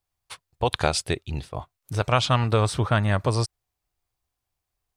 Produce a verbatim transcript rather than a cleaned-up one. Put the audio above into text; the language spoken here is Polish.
Podcasty Info. Zapraszam do słuchania pozostałych